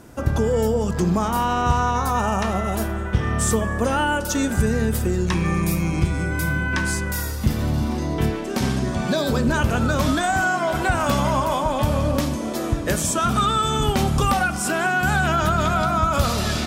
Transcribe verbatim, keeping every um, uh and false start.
A cor do mar, só pra te ver feliz. Não é nada, não, não, não. É só um coração